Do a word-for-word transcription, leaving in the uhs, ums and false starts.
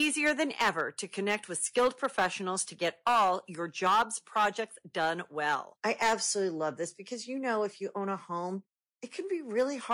easier than ever to connect with skilled professionals to get all your jobs projects done well. I absolutely love this because, you know, if you own a home, it can be really hard